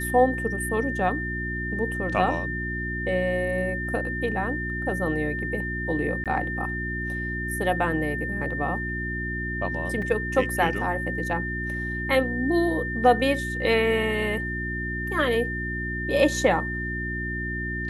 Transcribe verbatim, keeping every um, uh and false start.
son turu soracağım. Bu turda tamam. e, ka- bilen kazanıyor gibi oluyor galiba. Sıra bendeydi galiba. Tamam. Şimdi çok çok güzel tarif edeceğim. Yani bu da bir e, yani bir eşya.